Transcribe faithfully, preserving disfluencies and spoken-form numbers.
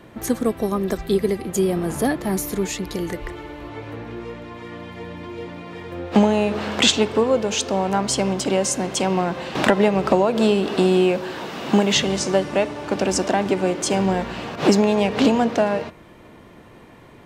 цифрлы қоғамдық игілік идеямызды таныстыру үшін келдік. Мы пришли к выводу, что нам всем интересна тема проблем экологии, и мы решили создать проект, который затрагивает темы изменения климата.